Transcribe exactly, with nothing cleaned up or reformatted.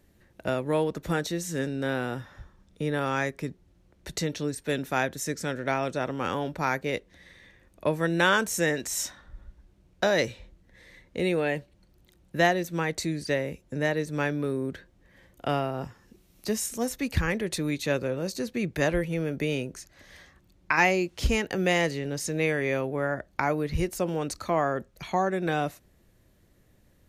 uh, roll with the punches, and, uh, you know, I could potentially spend five to six hundred dollars out of my own pocket over nonsense. Ay. Anyway, that is my Tuesday, and that is my mood. Uh, just let's be kinder to each other. Let's just be better human beings. I can't imagine a scenario where I would hit someone's car hard enough